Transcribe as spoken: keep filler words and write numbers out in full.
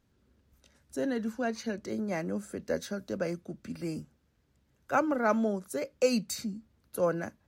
Tsene di fuwa tšhelete e nyane ho feta tšhelete ba e kopileng. Ka mora moo tse eighty tsona